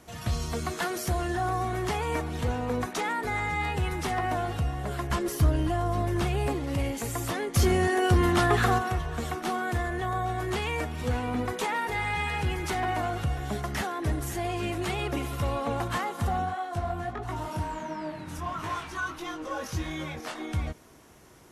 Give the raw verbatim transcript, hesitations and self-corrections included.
I'm so lonely, broken angel. I'm so lonely, listen to my heart. One and only broken angel. Come and save me before I fall apart.